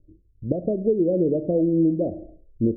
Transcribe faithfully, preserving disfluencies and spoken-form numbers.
bakagoyera ne bakawumba ne